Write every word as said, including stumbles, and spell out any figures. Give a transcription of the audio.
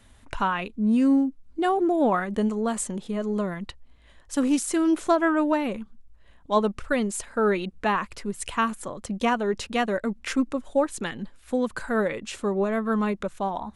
Pi knew no more than the lesson he had learned, so he soon fluttered away, while the prince hurried back to his castle to gather together a troop of horsemen full of courage for whatever might befall.